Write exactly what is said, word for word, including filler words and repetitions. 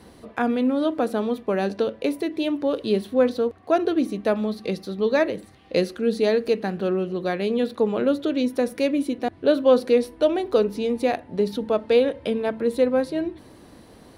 A menudo pasamos por alto este tiempo y esfuerzo cuando visitamos estos lugares. Es crucial que tanto los lugareños como los turistas que visitan los bosques tomen conciencia de su papel en la preservación